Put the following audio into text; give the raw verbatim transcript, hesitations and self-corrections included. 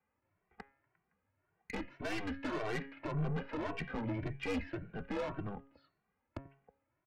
Its name is derived from the mythological leader Jason of the Argonauts.